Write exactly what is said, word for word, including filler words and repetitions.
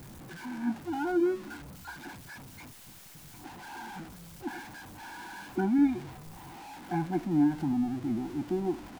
Tapi efeknya sebenarnya itu